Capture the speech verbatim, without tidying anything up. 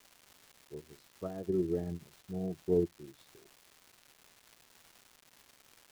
for his father ran a small grocery store.